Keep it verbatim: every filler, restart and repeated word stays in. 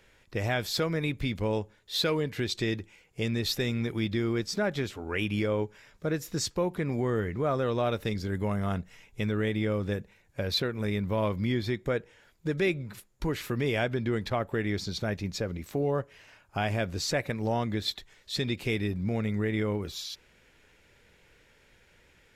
to have so many people so interested in this thing that we do. It's not just radio, but it's the spoken word. Well, there are a lot of things that are going on in the radio that uh, certainly involve music, but the big push for me, I've been doing talk radio since nineteen seventy-four. I have the second longest syndicated morning radio